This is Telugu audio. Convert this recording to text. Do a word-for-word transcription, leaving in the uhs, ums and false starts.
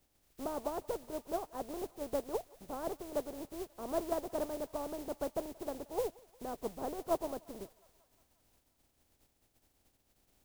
మా వాట్సాప్ గ్రూప్ లో అడ్మినిస్ట్రేటర్లు భారతీయుల గురించి అమర్యాదకరమైన కామెంట్లు పెట్టనిచ్చినందుకు నాకు భలే కోపం వచ్చింది.